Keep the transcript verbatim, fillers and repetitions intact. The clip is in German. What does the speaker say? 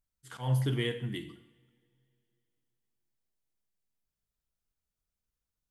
Kanzler werden will.